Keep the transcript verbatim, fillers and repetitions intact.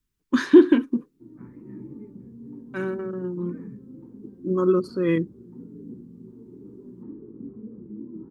Ah, no lo sé.